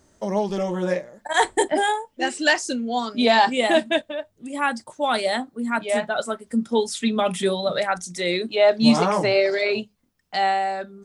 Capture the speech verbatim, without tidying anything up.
or hold it over there. That's lesson one. Yeah. Yeah. We had choir. We had yeah. to, that was like a compulsory module that we had to do. Yeah, music wow. theory. Um,